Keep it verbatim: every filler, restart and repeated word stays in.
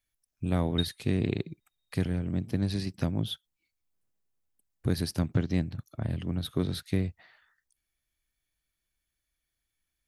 labores que, que realmente necesitamos, pues se están perdiendo. Hay algunas cosas que